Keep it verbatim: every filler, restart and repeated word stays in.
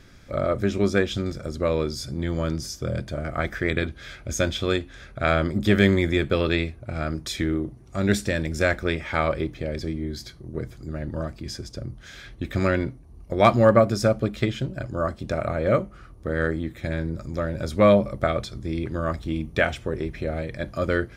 Uh, visualizations as well as new ones that uh, I created, essentially um, giving me the ability um, to understand exactly how A P Is are used with my Meraki system. You can learn a lot more about this application at Meraki dot i o, where you can learn as well about the Meraki dashboard A P I and other